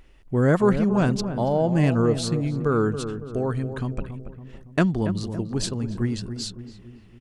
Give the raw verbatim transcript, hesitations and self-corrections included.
Wherever he went, all manner of singing birds bore him company, emblems of the whistling breezes.